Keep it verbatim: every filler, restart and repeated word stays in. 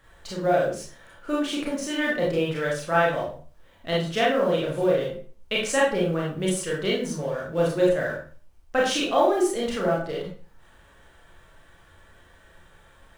to Rose, whom she considered a dangerous rival, and generally avoided, excepting when Mister Dinsmore was with her. But she always interrupted